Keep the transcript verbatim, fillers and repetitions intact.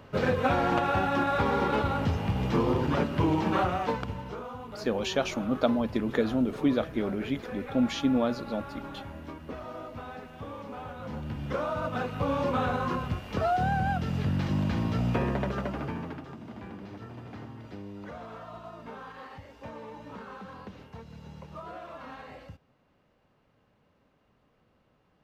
Ces recherches ont notamment été l'occasion de fouilles archéologiques de tombes chinoises antiques.